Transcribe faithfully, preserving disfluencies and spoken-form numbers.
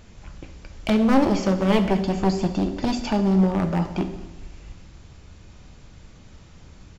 Amman is a very beautiful city. Please tell me more about it.